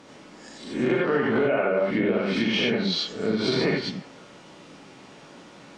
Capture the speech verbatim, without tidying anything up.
You get very good at it. A few, a few chins. It just takes